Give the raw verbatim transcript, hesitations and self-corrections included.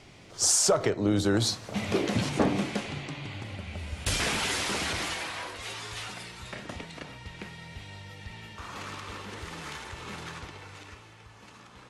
Suck it, losers.